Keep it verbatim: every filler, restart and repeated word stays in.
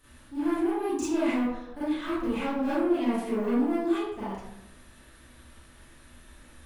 You have no idea how unhappy, how lonely I feel when you are like that.